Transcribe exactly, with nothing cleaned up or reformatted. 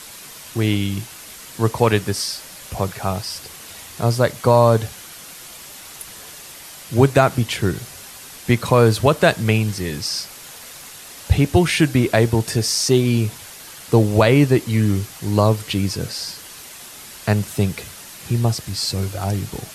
we recorded this podcast. I was like, God, would that be true? Because what that means is people should be able to see the way that you love Jesus and think, he must be so valuable.